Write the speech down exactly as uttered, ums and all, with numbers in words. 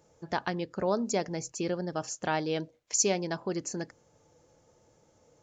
омикрон диагностированы в Австралии. Все они находятся на